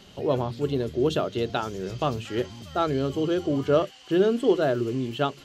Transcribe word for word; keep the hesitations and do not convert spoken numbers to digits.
万华附近的国小接大女儿放学，大女儿左腿骨折，只能坐在轮椅上。